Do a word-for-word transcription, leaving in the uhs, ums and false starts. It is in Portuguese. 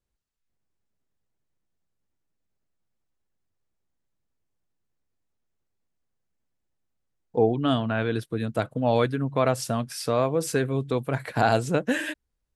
Ou não, né? Eles podiam estar com ódio no coração que só você voltou para casa.